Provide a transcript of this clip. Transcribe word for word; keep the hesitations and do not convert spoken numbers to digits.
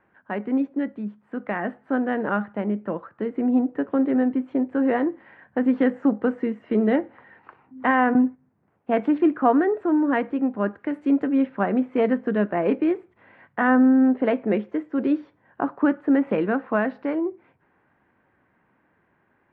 Heute nicht nur dich zu Gast, sondern auch deine Tochter ist im Hintergrund immer ein bisschen zu hören, was ich ja super süß finde. Ähm, herzlich willkommen zum heutigen Podcast-Interview. Ich freue mich sehr, dass du dabei bist. Ähm, vielleicht möchtest du dich auch kurz einmal selber vorstellen.